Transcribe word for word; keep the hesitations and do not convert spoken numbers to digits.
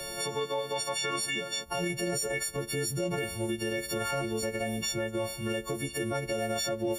Pogodowa się rozwijać, ale i teraz eksport jest dobry, mówi dyrektor handlu zagranicznego. Mlekowity Magdalena Szabłowska.